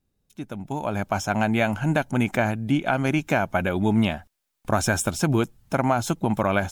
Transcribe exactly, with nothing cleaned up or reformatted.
ditempuh oleh pasangan yang hendak menikah di Amerika pada umumnya. Proses tersebut termasuk memperoleh